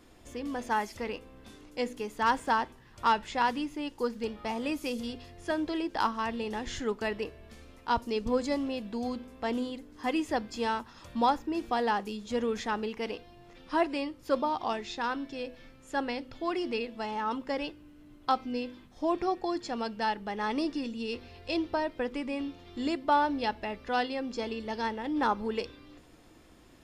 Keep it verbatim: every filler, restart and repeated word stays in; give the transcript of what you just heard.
से मसाज करें। इसके साथ साथ आप शादी से कुछ दिन पहले से ही संतुलित आहार लेना शुरू कर दें। अपने भोजन में दूध, पनीर, हरी सब्जियां, मौसमी फल आदि जरूर शामिल करें। हर दिन सुबह और शाम के समय थोड़ी देर व्यायाम करें। अपने होठों को चमकदार बनाने के लिए इन पर प्रतिदिन लिप बाम या पेट्रोलियम जेली लगाना ना भूलें।